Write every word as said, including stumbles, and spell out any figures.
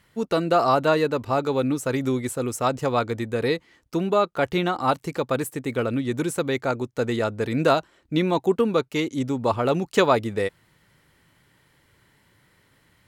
ನೀವು ತಂದ ಆದಾಯದ ಭಾಗವನ್ನು ಸರಿದೂಗಿಸಲು ಸಾಧ್ಯವಾಗದಿದ್ದರೆ, ತುಂಬಾ ಕಠಿಣ ಆರ್ಥಿಕ ಪರಿಸ್ಥಿತಿಗಳನ್ನು ಎದುರಿಸಬೇಕಾಗುತ್ತದೆಯಾದ್ದರಿಂದ ನಿಮ್ಮ ಕುಟುಂಬಕ್ಕೆ ಇದು ಬಹಳ ಮುಖ್ಯವಾಗಿದೆ.